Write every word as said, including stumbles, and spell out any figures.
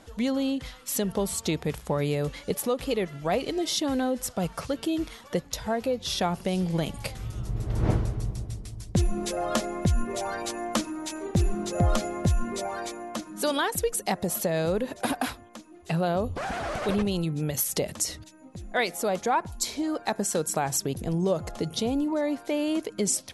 Really simple, stupid for you. It's located right in the show notes by clicking the Target shopping link. So in last week's episode, hello? What do you mean you missed it? All right, so I dropped two episodes last week, and look, the January fave is